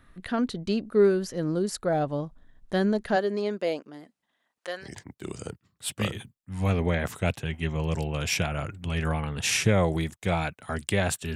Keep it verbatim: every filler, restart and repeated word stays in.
come to deep grooves in loose gravel, then the cut in the embankment, then the... Anything to do with it. But, by the way, I forgot to give a little uh, shout out later on on the show. We've got our guest is